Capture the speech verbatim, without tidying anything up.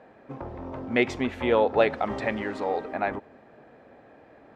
makes me feel like I'm ten years old, and I